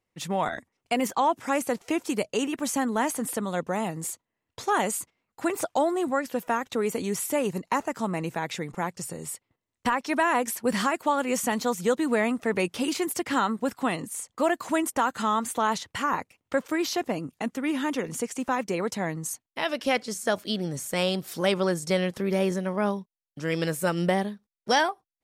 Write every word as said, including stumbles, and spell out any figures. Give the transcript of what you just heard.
more. And is all priced at fifty to eighty percent less than similar brands. Plus, Quince only works with factories that use safe and ethical manufacturing practices. Pack your bags with high-quality essentials you'll be wearing for vacations to come with Quince. Go to quince.com slash pack for free shipping and three sixty-five day returns. Ever catch yourself eating the same flavorless dinner three days in a row? Dreaming of something better? Well,